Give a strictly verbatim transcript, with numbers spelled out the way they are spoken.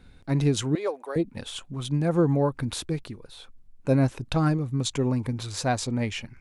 and his real greatness was never more conspicuous than at the time of Mister Lincoln's assassination.